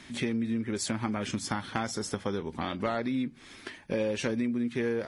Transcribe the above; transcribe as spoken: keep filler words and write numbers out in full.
که میدونیم که بسیار هم براشون سخت هست استفاده بکنن. ولی شاید این بودیم که